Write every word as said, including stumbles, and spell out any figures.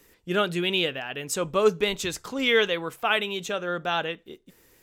You don't do any of that. And so both benches clear. They were fighting each other about it. it